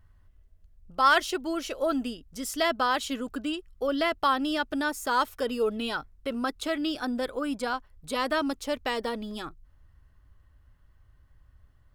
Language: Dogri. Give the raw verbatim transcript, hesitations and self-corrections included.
बारश बुरश होंदी जिसलै बारश रुकदी ओल्लै पानी अपना साफ करी ओड़ने आं ते मच्छर नी अंदर होई जा जैदा मच्छर पैदा निं आ